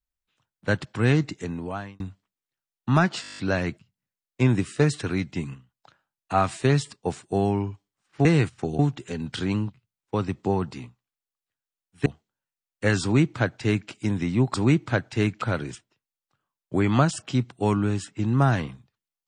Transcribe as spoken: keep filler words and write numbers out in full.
that bread and wine, much like in the first reading, are first of all for food and drink for the body. Therefore, as we partake in the Eucharist, we partake Eucharist, we must keep always in mind